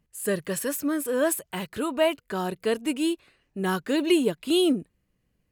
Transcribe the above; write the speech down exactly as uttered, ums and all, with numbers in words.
سرکسس منٛز ٲس ایکروبیٹ کارکردگی ناقابل یقین۔